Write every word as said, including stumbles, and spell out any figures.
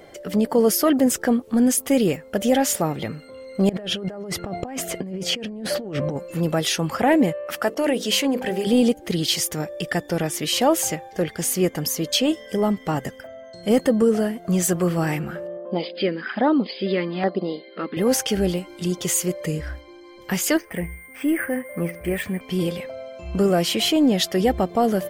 в Николо-Сольбинском монастыре под Ярославлем. Мне даже удалось попасть на вечернюю службу в небольшом храме, в который еще не провели электричество и который освещался только светом свечей и лампадок. Это было незабываемо. На стенах храма в сиянии огней поблескивали лики святых, а сестры тихо, неспешно пели. Было ощущение, что я попала в